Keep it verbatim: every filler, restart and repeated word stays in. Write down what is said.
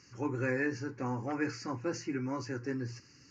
Progresse en renversant facilement certaines